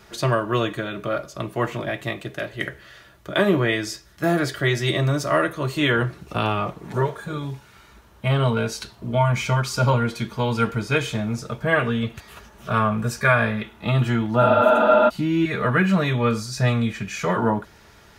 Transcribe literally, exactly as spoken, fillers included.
Some are really good, but unfortunately I can't get that here. But anyways, that is crazy. And in this article here, uh, Roku analyst warns short sellers to close their positions. Apparently, um, this guy, Andrew Levitt, he originally was saying you should short Roku.